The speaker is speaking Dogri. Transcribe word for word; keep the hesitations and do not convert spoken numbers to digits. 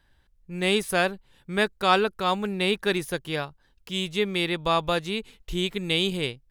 नेईं सर, में कल्ल कम्म नेईं करी सकेआ की जे मेरे बाबा जी ठीक नेईं हे।